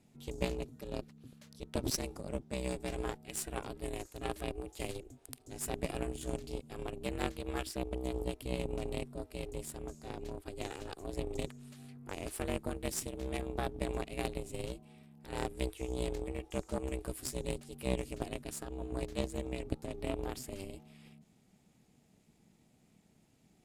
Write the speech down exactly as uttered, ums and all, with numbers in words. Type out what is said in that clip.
ci benn club ci top cinq européen yooyu vraiment extraordinaire travail mu caayib la Xabi Alonso di amal gannaaw gi Marseille bu ñu njëkkee mu ne kookee di Scamacca moo fa jaar à la onzième minute waaye il fallait compter sur Mbappé moo égalisé à la vingt-et-unième minute comme ni ko fësalee ci këru xibaar rek sax moom mooy deuxième meilleur buteur de Marseille